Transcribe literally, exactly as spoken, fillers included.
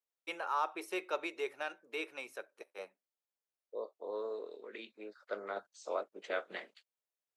लेकिन आप इसे कभी देखना देख नहीं सकते हैं। ओहो, बड़ी खतरनाक सवाल पूछा आपने।